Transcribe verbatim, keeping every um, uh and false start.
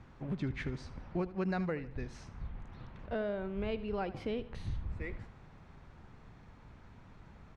What would you choose? What what number is this? Uh, maybe like six. Six?